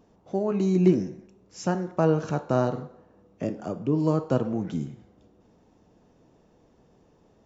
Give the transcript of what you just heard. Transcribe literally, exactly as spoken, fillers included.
Ho Lee Ling, San Pal Khattar, and Abdullah Tarmugi.